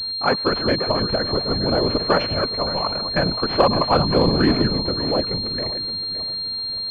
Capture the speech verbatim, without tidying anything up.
I first made contact with them when I was a freshman at Calvada, and for some unknown reason, they were liking me.